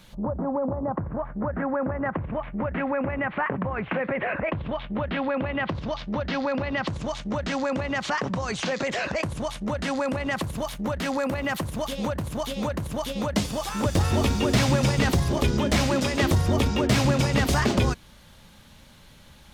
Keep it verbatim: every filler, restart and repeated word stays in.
What doing when the what what doing when the what what doing when the fat boy stripping? It's what what doing when the what what doing when the what what doing when the fat boy stripping? It's what what doing when the what what doing when the what what what what what what what what what doing when the what what doing when the what what doing when the fat boy